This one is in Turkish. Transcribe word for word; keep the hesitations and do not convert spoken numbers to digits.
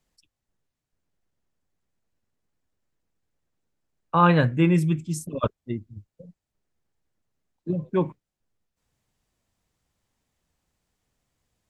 Aynen. Deniz bitkisi de var. Yok yok.